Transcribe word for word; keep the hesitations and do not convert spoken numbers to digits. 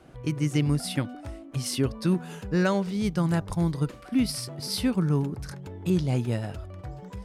et des émotions. Et surtout, l'envie d'en apprendre plus sur l'autre et l'ailleurs.